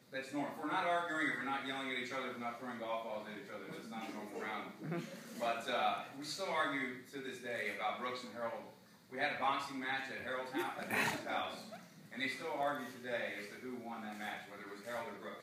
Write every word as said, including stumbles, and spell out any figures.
That's normal. If we're not arguing, if we're not yelling at each other, if we're not throwing golf balls at each other, that's not normal around. But uh, we still argue to this day about Brooks and Harold. We had a boxing match at Harold's house, at Brooks' house, and they still argue today as to who won that match, whether it was Harold or Brooks.